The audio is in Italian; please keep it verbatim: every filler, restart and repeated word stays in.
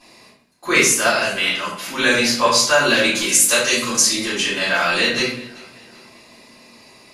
Questa, almeno, fu la risposta alla richiesta del Consiglio generale del